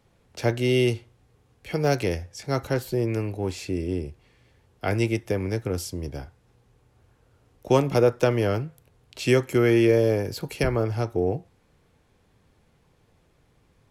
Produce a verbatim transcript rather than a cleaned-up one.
자기 편하게 생각할 수 있는 곳이 아니기 때문에 그렇습니다. 구원받았다면 지역교회에 속해야만 하고